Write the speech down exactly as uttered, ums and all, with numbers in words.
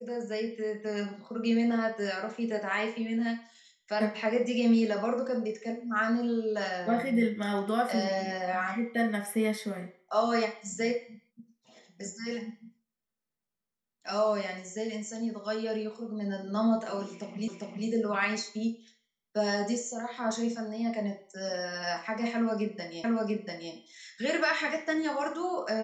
كده إزاي ت ت تخرجي منها، تعرفي تتعافي منها، فالحاجات دي جميلة. برضه كان بيتكلم عن ال واخد الموضوع في ال آآ عن الحتّة النفسية شوية. آه، يعني إزاي إزاي آه، يعني إزاي الإنسان يتغيّر، يخرج من النمط أو التقليد التقليد اللي هو عايش فيه، فدي الصراحة شايفة إن هي كانت حاجة حلوة جدًا يعني حلوة جدًا يعني. غير بقى حاجات تانية برضه آآ